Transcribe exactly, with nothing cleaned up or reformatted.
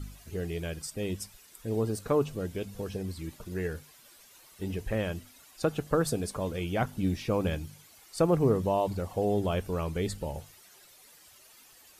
here in the United States, and was his coach for a good portion of his youth career. In Japan, such a person is called a Yakkyu Shonen, someone who revolves their whole life around baseball.